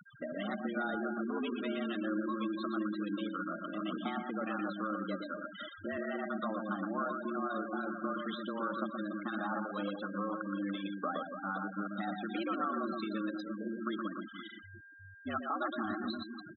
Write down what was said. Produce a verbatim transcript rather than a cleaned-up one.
Yeah, they have to, uh, you're a moving van and they're moving someone into a neighborhood, and they have to go down this road to get to it. That, that happens all the time. Or, you know, a, a grocery store or something that's kind of out of the way. It's a rural community, right? Uh, this is a pastor. But you don't know in the season, it's frequent. You know, other times,